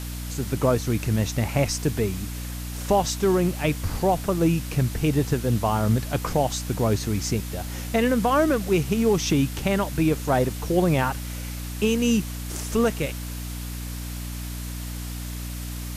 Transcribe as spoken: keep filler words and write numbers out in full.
that the Grocery Commissioner has to be fostering a properly competitive environment across the grocery sector, and an environment where he or she cannot be afraid of calling out any flicker,